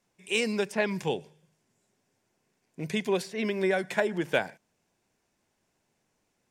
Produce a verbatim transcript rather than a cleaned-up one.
in the temple. And people are seemingly okay with that.